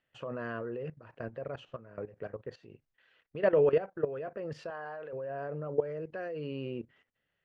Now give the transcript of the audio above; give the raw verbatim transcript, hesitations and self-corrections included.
Razonable, bastante razonable, claro que sí. Mira, lo voy a, lo voy a pensar, le voy a dar una vuelta y